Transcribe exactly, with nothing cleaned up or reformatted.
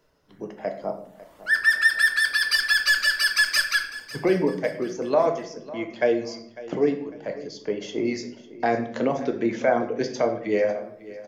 woodpecker. The green woodpecker is the largest of the U K's three woodpecker species and can often be found at this time of year